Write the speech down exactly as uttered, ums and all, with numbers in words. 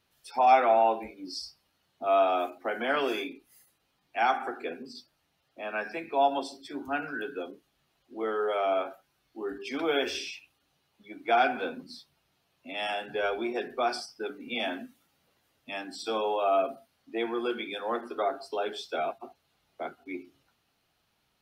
taught all these uh, primarily Africans, and I think almost two hundred of them were uh, were Jewish Ugandans, and uh, we had bussed them in, and so uh, they were living an Orthodox lifestyle. In fact, we